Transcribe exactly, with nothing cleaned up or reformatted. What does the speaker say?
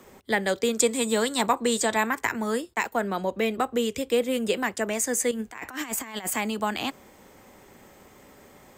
Lần đầu tiên trên thế giới, nhà Bobby cho ra mắt tã mới. Tã quần mở một bên Bobby thiết kế riêng dễ mặc cho bé sơ sinh. Tã có hai size là size newborn S